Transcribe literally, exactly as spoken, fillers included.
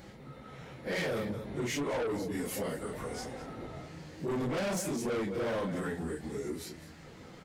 And there should always be a flagger present. When the mast is laid down during rig moves,